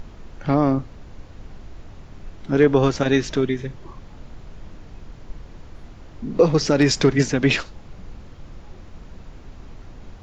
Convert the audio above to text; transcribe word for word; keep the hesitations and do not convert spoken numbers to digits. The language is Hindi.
हाँ। अरे बहुत सारी स्टोरीज है। बहुत सारी स्टोरीज है अभी।